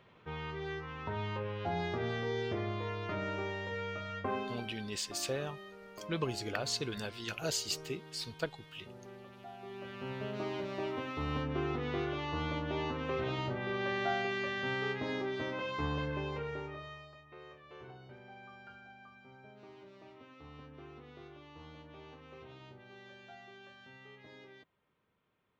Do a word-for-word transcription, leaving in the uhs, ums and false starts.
Rendu nécessaire, le brise-glace et le navire assisté sont accouplés.